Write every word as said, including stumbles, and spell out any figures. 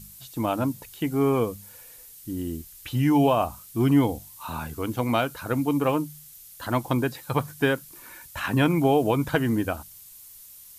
하시지만은 특히 그 이 비유와 은유, 아 이건 정말 다른 분들하고는 단언컨대 제가 봤을 때 단연 뭐 원탑입니다.